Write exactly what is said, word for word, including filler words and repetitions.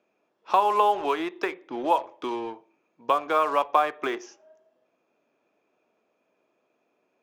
How long will it take to walk to Bunga Rampai Place?